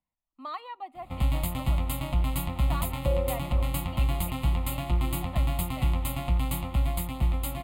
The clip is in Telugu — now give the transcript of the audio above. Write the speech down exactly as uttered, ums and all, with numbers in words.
మాయాబజార్